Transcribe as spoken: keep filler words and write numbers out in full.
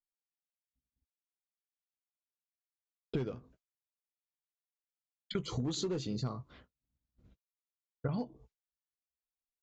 对的，就厨师的形象。然后